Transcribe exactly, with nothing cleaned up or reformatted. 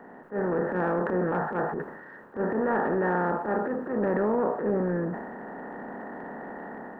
pero es algo que es más fácil. Entonces la, la parte primero, eh,